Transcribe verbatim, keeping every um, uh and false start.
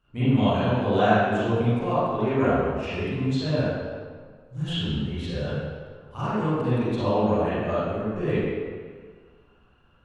Meanwhile, the lad was looking thoughtfully around, shaking his head. "Listen," he said, "I don't think it's all right about your pig."